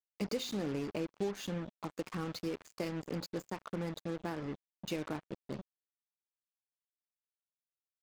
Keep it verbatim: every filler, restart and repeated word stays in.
Additionally, a portion of the county extends into the Sacramento Valley geographically.